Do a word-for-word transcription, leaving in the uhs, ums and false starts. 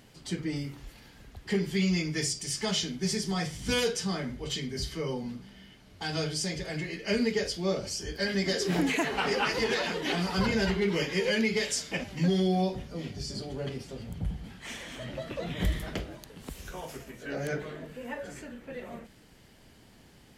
to be convening this discussion. This is my third time watching this film, and I was saying to Andrew, it only gets worse. It only gets more. it, it, it, I mean that in a good way. It only gets more. Oh, this is already starting. You have to sort of put it on.